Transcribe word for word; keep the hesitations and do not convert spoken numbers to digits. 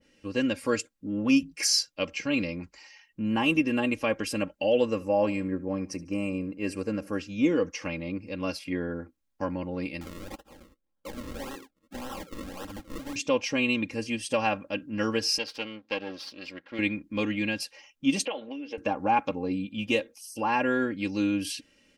within the first weeks of training, ninety to ninety-five percent of all of the volume you're going to gain is within the first year of training, unless you're hormonally in. You're still training because you still have a nervous system that is, is recruiting motor units. You just don't lose it that rapidly. You get flatter, you lose